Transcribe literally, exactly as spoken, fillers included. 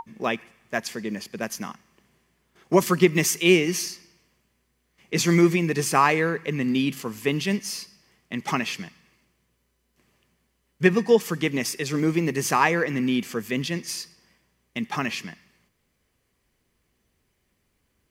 like that's forgiveness, but that's not. What forgiveness is, is removing the desire and the need for vengeance and punishment. Biblical forgiveness is removing the desire and the need for vengeance and punishment.